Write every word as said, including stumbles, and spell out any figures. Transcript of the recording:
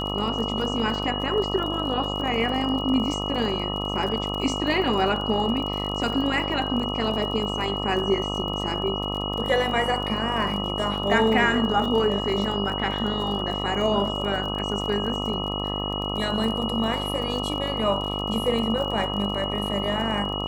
Nossa, tipo assim, eu acho que até um estrogonofe pra ela é uma comida estranha, sabe? Tipo, estranha não, ela come, só que não é aquela comida que ela vai pensar em fazer assim, sabe? Porque ela é mais a carne, do arroz. Da carne, do arroz, do feijão, do macarrão, da farofa, essas coisas assim. Minha mãe, quanto mais diferente, melhor. Diferente do meu pai, porque meu pai prefere a,